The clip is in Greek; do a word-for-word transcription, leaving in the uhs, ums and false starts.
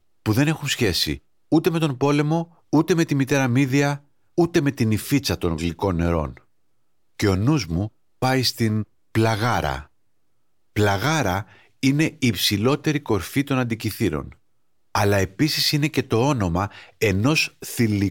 που δεν έχουν σχέση ούτε με τον πόλεμο, ούτε με τη μητέρα Μύδια, ούτε με την υφίτσα των γλυκών νερών. Και ο νους μου πάει στην Πλαγάρα. Πλαγάρα είναι η υψηλότερη κορφή των Αντικυθήρων, αλλά επίσης είναι και το όνομα ενός θηλυκού